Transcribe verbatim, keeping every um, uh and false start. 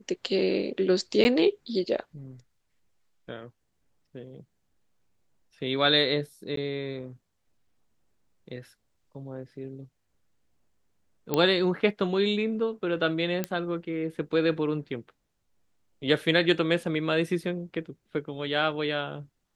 de que los tiene y ya. Mm, claro, sí. Sí, igual es, eh, es, ¿cómo decirlo? Igual es un gesto muy lindo, pero también es algo que se puede por un tiempo. Y al final yo tomé esa misma decisión que tú. Fue como ya voy a,